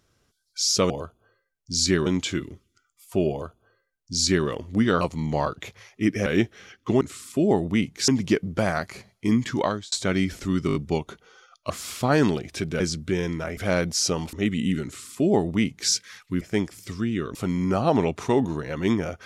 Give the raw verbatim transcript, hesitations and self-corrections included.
So zero and two, four, zero. We are of Mark. It has going four weeks to get back into our study through the book. Uh, finally, today has been, I've had some, maybe even four weeks. We think three or phenomenal programming. Uh,